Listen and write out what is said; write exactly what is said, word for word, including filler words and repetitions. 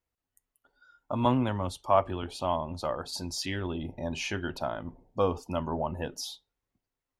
Among their most popular songs are "Sincerely" and "Sugar Time", both number one hits.